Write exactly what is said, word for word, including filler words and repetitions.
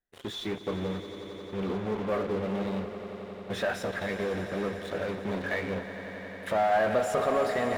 في الشيخ والله. والأمور برضه يعني مش أحسن حاجة، البلد في أجمل حاجة. فبس خلاص يعني